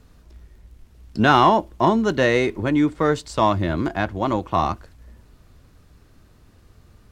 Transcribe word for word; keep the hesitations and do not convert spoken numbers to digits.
Now, on the day when you first saw him at one o'clock,